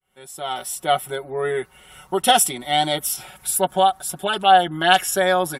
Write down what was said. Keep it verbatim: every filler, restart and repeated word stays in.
This uh, stuff that we're we're testing, and it's supplied by Max Sales.